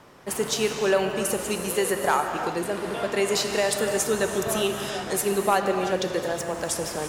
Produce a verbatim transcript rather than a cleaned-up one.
Să circulă un pic, să fluidizeze traficul. De exemplu, după treizeci și trei aș destul de puțin, în schimb după alte mijloace de transport aș să